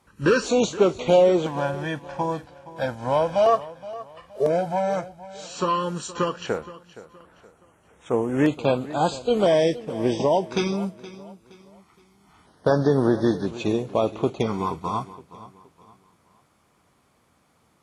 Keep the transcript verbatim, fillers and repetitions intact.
This is the case when we put a rover over some structure. So we can estimate resulting bending rigidity by putting rover